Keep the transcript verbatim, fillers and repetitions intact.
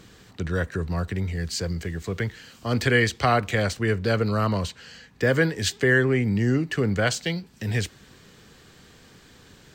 the director of marketing here at Seven Figure Flipping. On today's podcast, we have Devin Ramos. Devin is fairly new to investing, and his